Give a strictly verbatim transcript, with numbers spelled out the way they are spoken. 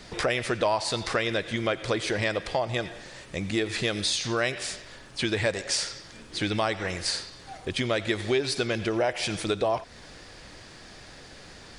Praying for Dawson, praying that you might place your hand upon him and give him strength through the headaches, through the migraines, that you might give wisdom and direction for the doctor.